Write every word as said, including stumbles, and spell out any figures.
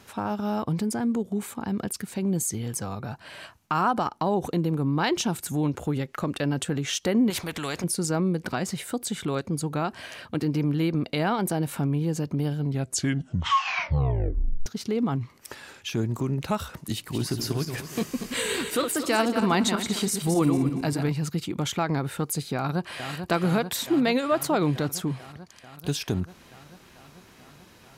Pfarrer und in seinem Beruf vor allem als Gefängnisseelsorger. Aber auch in dem Gemeinschaftswohnprojekt kommt er natürlich ständig mit Leuten zusammen, mit dreißig, vierzig Leuten sogar. Und in dem leben er und seine Familie seit mehreren Jahrzehnten. Dietrich Lehmann. Schönen guten Tag, ich grüße zurück. vierzig Jahre gemeinschaftliches Wohnen, also wenn ich das richtig überschlagen habe, vierzig Jahre. Da gehört eine Menge Überzeugung dazu. Das stimmt.